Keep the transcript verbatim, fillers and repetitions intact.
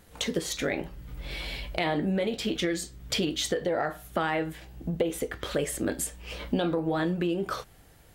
to the string. And many teachers teach that there are five basic placements. Number one being